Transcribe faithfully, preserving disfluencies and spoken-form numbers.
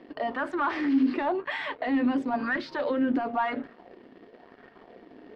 äh, das machen kann, äh, was man möchte, ohne dabei